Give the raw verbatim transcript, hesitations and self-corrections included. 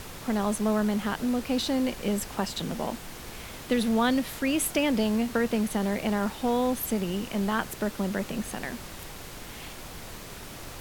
Cornell's Lower Manhattan location is questionable. There's one freestanding birthing center in our whole city, and that's Brooklyn Birthing Center.